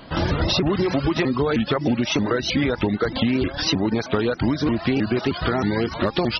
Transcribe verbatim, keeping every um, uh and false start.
Сегодня мы будем говорить о будущем России, о том, какие сегодня стоят вызовы перед этой страной, о том,